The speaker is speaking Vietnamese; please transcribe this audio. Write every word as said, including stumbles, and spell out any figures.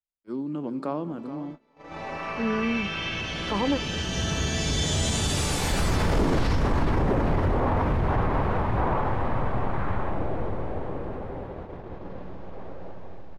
Kiểu, nó vẫn có mà, đúng hông? Ừm, có mà.